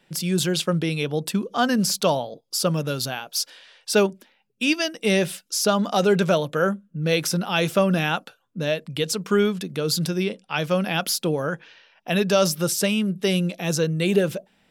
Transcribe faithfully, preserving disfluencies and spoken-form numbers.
users from being able to uninstall some of those apps. So even if some other developer makes an iPhone app that gets approved, it goes into the iPhone App Store, and it does the same thing as a native